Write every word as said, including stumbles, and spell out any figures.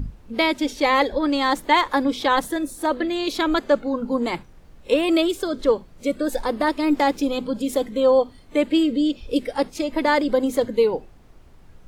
पढ़ाई च शैल होने आस्तै अनुशासन सभनें शा म्हत्तवपूर्ण गुण ऐ। एह् नेईं सोचो जे तुस अद्धा घैंटा चिरें पुज्जी सकदे ओ ते फ्ही बी इक अच्छे खढारी बनी सकदे ओ।